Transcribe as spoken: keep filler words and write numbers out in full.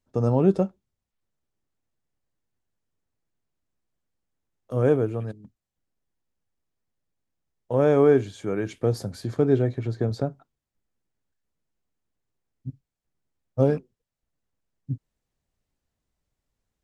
T'en as mangé, toi? Ouais, bah j'en ai. Ouais, ouais, j'y suis allé, je sais pas, cinq six fois déjà, quelque chose comme ça. Ouais.